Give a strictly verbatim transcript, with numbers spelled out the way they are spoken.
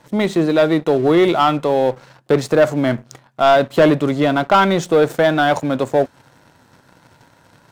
ρυθμίσεις, δηλαδή το wheel, αν το περιστρέφουμε, ποια λειτουργία να κάνει. Στο εφ ένα έχουμε το focus